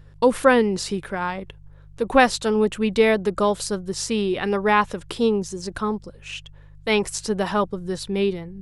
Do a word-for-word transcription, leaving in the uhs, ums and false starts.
"O friends," he cried, "the quest on which we dared the gulfs of the sea and the wrath of kings is accomplished, thanks to the help of this maiden.